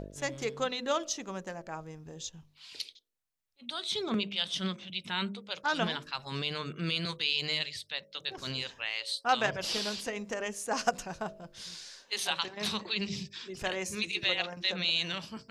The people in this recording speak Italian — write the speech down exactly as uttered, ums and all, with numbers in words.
Senti, e con i dolci come te la cavi invece? I dolci non mi piacciono più di tanto, per Ah cui me la no? cavo meno, meno bene rispetto che con il Vabbè, resto. perché non sei interessata, Esatto, altrimenti quindi li mi faresti diverte sicuramente meno. meno.